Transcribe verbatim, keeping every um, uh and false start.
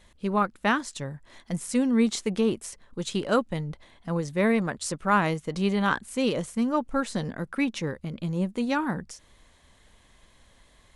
He walked faster, and soon reached the gates, which he opened, and was very much surprised that he did not see a single person or creature in any of the yards.